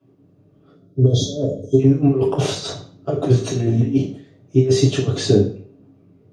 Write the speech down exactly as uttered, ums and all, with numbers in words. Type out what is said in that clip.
Masɛa yennumm lqefṭ akked tlelli i as-ittwakksen.